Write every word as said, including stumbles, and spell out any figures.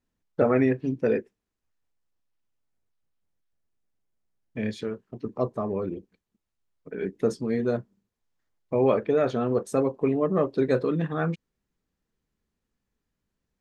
تمانية اتنين تلاتة. ماشي هتتقطع بقول لك. انت اسمه ايه ده؟ هو كده عشان انا بكسبك كل مرة وبترجع تقول لي احنا